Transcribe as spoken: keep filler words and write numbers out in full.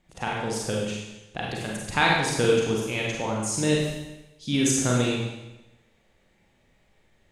tackles coach. That defensive tackles coach was Antoine Smith. He is coming